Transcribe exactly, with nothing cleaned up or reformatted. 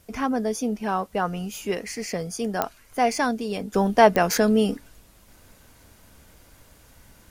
他们的信条表明血是神性的，在上帝眼中代表生命。